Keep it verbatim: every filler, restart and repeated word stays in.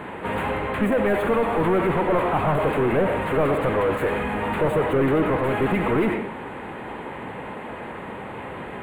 পিছে মেচখনত অনুৰাগীসকলক আহত কৰিলে ৰাজস্থান ৰয়েলছে। টছত জয়ী হৈ প্ৰথমে বেটিং কৰি